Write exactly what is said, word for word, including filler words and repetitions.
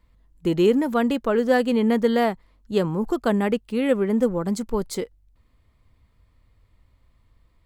திடீர்னு வண்டி பழுதாகி நின்னதுல என் மூக்கு கண்ணாடி கீழ விழுந்து உடைஞ்சு போச்சு.